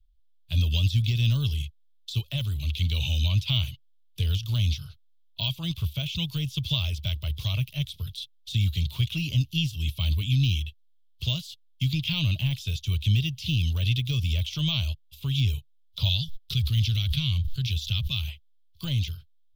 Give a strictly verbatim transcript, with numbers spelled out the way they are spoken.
And the ones who get in early so everyone can go home on time. There's Grainger, offering professional-grade supplies backed by product experts so you can quickly and easily find what you need. Plus, you can count on access to a committed team ready to go the extra mile for you. Call, click Grainger dot com, or just stop by. Grainger,